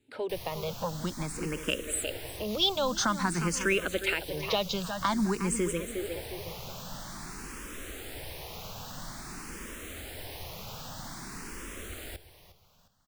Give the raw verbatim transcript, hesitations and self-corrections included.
co-defendant or witness in the case. We know Trump has a history of attacking judges and witnesses in